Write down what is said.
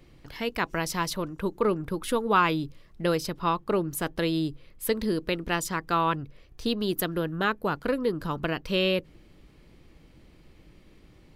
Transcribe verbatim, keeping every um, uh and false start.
ให้กับประชาชนทุกกลุ่มทุกช่วงวัยโดยเฉพาะกลุ่มสตรีซึ่งถือเป็นประชากรที่มีจำนวนมากกว่าครึ่งหนึ่งของประเทศ